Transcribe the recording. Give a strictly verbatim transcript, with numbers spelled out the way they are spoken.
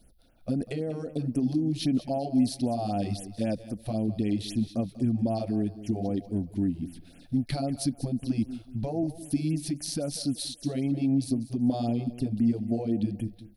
An error and delusion always lies at the foundation of immoderate joy or grief, and consequently, both these excessive strainings of the mind can be avoided